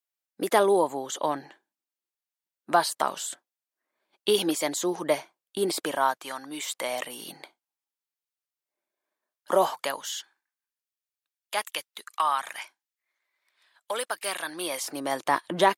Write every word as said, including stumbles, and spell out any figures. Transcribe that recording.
Mitä luovuus on? Vastaus. Ihmisen suhde inspiraation mysteeriin. Rohkeus. Kätketty aarre. Olipa kerran mies nimeltä Jack